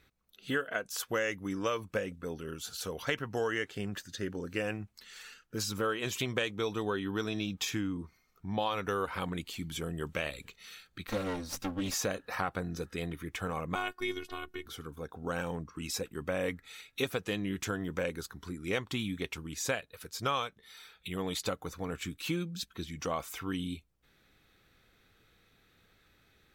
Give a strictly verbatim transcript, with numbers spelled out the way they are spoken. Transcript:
Here at Swag, we love bag builders, so Hyperborea came to the table again. This is a very interesting bag builder where you really need to monitor how many cubes are in your bag, because the reset happens at the end of your turn automatically. There's not a big sort of like round reset your bag. If at the end of your turn your bag is completely empty, you get to reset. If it's not, and you're only stuck with one or two cubes because you draw three